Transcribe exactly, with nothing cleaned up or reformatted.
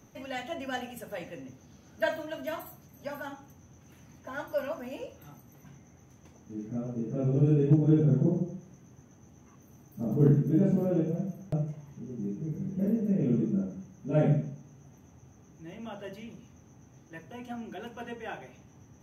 बुलाया था दिवाली की सफाई करने। जाओ तुम लोग, जाओ जाओ काम काम करो भाई। देखा देखा लोगों देखो मेरे घर को। हाँ बड़ी बिगस वाला लेना क्या लेते हैं लोग इतना लाइन। नहीं माता जी, लगता है कि हम गलत पते पे आ गए।